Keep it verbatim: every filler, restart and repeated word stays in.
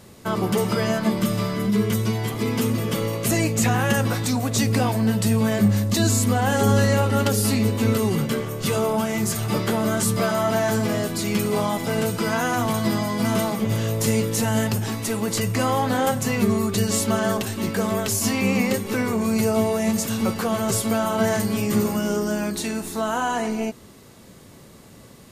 Take time, do what you're gonna do, and just smile, you're gonna see it through. Your wings are gonna sprout and lift you off the ground. Oh no, take time, do what you're gonna do, just smile, you're gonna see it through. Your wings are gonna sprout and you will learn to fly.